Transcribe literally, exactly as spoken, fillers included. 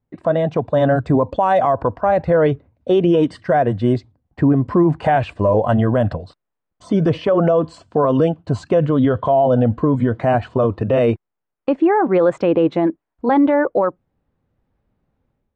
financial planner to apply our proprietary eighty-eight strategies to improve cash flow on your rentals. See the show notes for a link to schedule your call and improve your cash flow today. If you're a real estate agent, lender, or